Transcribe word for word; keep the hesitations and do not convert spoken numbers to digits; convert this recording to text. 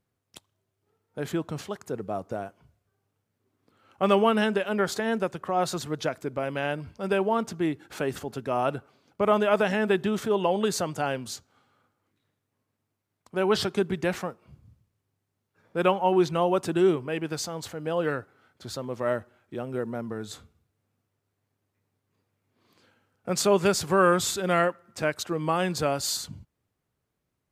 They feel conflicted about that. On the one hand, they understand that the cross is rejected by man, and they want to be faithful to God. But on the other hand, they do feel lonely sometimes. They wish it could be different. They don't always know what to do. Maybe this sounds familiar to some of our younger members. And so this verse in our text reminds us